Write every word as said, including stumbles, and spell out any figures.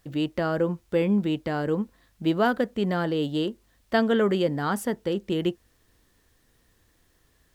வீட்டாரும் பெண் வீட்டாரும் விவாகத்தினாலேயே தங்களுடைய நாசத்தைத் தேடிக்